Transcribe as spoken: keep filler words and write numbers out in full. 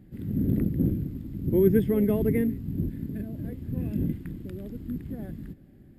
What was this run called again? L X cross. So the other two tracks.